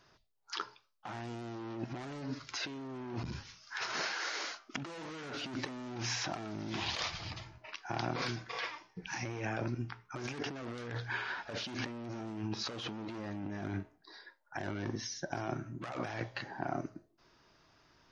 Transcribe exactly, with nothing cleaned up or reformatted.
I wanted to go over a few things. Um, um, I um, I was looking over a few things on social media, and um, I was um, brought back um,